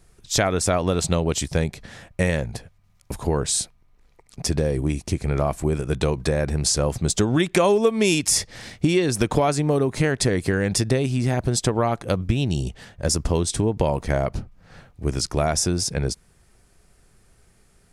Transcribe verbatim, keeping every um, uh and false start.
shout us out. Let us know what you think. And, of course, today we kicking it off with the dope dad himself, Mister Rico Lamitte. He is the Quasimodo caretaker, and today he happens to rock a beanie as opposed to a ball cap with his glasses and his